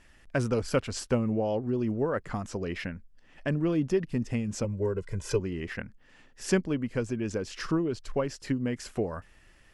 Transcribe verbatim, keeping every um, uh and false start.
as though such a stone wall really were a consolation, and really did contain some word of conciliation, simply because it is as true as twice two makes four.